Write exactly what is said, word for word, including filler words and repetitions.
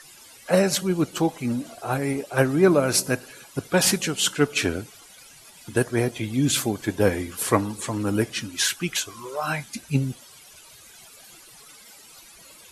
as we were talking, I, I realized that the passage of Scripture that we had to use for today from, from the lectionary speaks right in